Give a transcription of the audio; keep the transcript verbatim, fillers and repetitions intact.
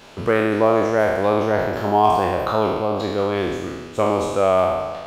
brand new luggage rack. The luggage rack can come off. They have colored plugs that go in. It's almost uh,